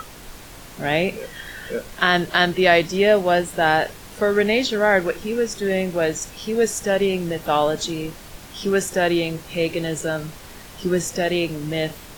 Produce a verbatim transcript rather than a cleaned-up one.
right? Yeah. Yeah. And and the idea was that for René Girard, what he was doing was he was studying mythology, he was studying paganism, he was studying myth,